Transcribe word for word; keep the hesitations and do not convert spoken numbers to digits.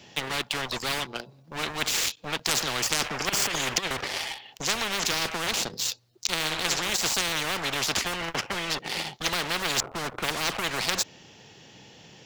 right during development, which doesn't always happen, but let's say you do. Then we move to operations. And as we used to say in the Army, there's a term, you might remember this, called operator heads.